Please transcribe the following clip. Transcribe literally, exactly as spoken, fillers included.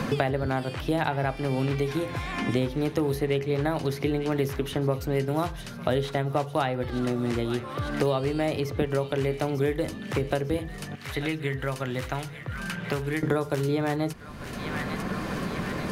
पहले बना रखी है। अगर आपने वो नहीं देखी देखनी है तो उसे देख लेना, उसकी लिंक मैं डिस्क्रिप्शन बॉक्स में दे दूँगा और इस टाइम को आपको आई बटन में मिल जाएगी। तो अभी मैं इस पर ड्रॉ कर लेता हूँ ग्रिड पेपर पे। चलिए ग्रिड ड्रॉ कर लेता हूँ। तो ग्रिड ड्रॉ कर लिया मैंने।